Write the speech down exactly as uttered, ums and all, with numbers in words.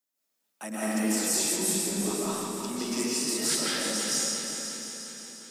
Eine Meditation.